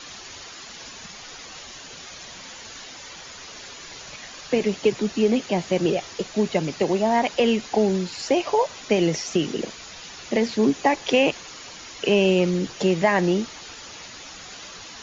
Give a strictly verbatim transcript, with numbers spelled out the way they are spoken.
Pero es que tú tienes que hacer, mira, escúchame, te voy a dar el consejo del siglo. Resulta que, eh, que Dani